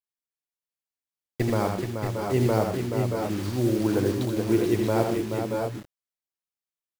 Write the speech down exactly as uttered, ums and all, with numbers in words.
aimable, aimable, aimable, aimable, le jour où vous l'avez trouvé aimable, aimable.